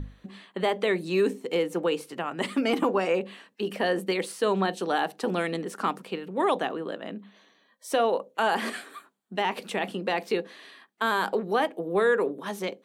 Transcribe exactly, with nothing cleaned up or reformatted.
that their youth is wasted on them in a way because there's so much left to learn in this complicated world that we live in. So uh, backtracking back to uh, what word was it?